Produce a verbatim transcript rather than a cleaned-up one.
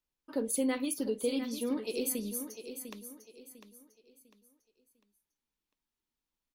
comme scénariste de télévision et essayiste.